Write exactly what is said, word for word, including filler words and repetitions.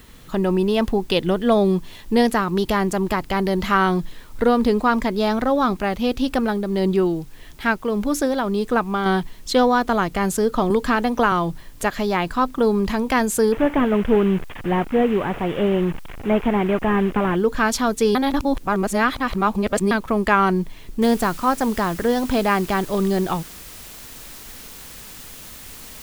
คอนโดมิเนียมภูเก็ตลดลงเนื่องจากมีการจำกัดการเดินทางรวมถึงความขัดแย้งระหว่างประเทศที่กำลังดำเนินอยู่หากกลุ่มผู้ซื้อเหล่านี้กลับมาเชื่อว่าตลาดการซื้อของลูกค้าดังกล่าวจะขยายครอบคลุมทั้งการซื้อเพื่อการลงทุนและเพื่ออยู่อาศัยเองในขณะเดียวกันตลาดลูกค้าชาวจีนในทัพปันมาเสียหายมาของเงินปันโครงการเนื่องจากข้อจำกัดเรื่องเพดานการโอนเงินออก